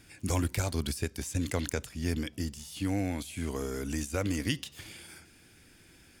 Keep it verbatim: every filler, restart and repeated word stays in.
Dans le cadre de cette cinquante-quatrième édition sur euh, les Amériques,